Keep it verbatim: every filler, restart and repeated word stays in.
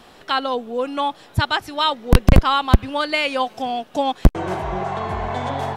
ká lọ wò ó ná tá bá ti wá wò ó dé ká wá máa bí wọ́n lẹ́yọ kọ̀ọ̀kan.